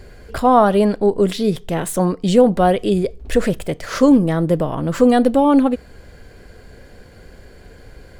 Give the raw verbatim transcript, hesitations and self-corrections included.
Karin och Ulrika som jobbar i projektet Sjungande barn. Och Sjungande barn har vi